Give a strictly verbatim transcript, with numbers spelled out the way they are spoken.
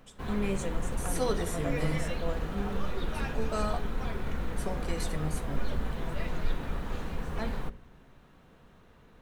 イメージがそうですよね。すごい、うん、そこが尊敬してます本当に。はい。